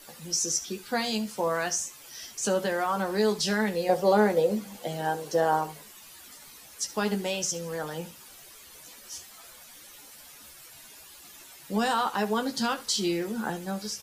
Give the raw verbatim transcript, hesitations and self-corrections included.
He says, keep praying for us. So they're on a real journey of learning, and um, it's quite amazing, really. Well, I want to talk to you. I noticed